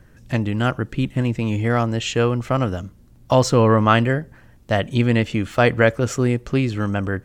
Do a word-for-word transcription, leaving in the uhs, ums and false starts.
and do not repeat anything you hear on this show in front of them. Also a reminder that even if you fight recklessly, please remember